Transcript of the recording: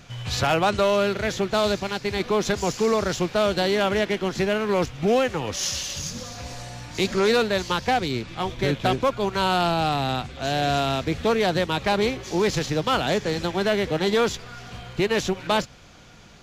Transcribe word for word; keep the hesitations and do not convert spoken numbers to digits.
Salvando el resultado de Panathinaikos en Moscú, los resultados de ayer habría que considerarlos buenos, incluido el del Maccabi, aunque sí, sí. tampoco una eh, victoria de Maccabi hubiese sido mala, eh, teniendo en cuenta que con ellos tienes un básquet